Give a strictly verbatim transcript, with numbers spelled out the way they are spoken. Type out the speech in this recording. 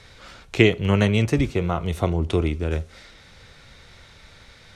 che non è niente di che, ma mi fa molto ridere.